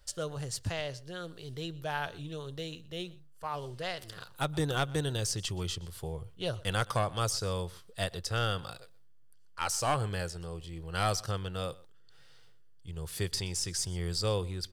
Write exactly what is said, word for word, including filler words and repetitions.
stuff has passed them, and they buy, you know, and they they follow that now. I've been I've been in that situation before. Yeah, and I caught myself at the time. I, I saw him as an O G when I was coming up. You know, fifteen, sixteen years old. He was